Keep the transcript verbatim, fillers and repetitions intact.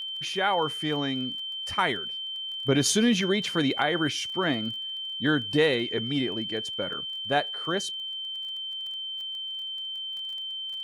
shower feeling tired. But as soon as you reach for the Irish Spring, your day immediately gets better. That crisp